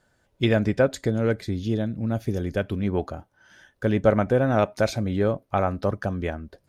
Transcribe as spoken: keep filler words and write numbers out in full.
Identitats que no li exigiren una fidelitat unívoca, que li permeteren adaptar-se millor a l'entorn canviant.